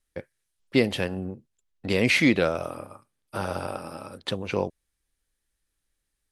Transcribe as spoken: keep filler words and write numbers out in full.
变成连续的呃怎么说